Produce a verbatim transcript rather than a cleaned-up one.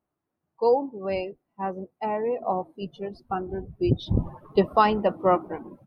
Gold Wave has an array of features bundled which define the program.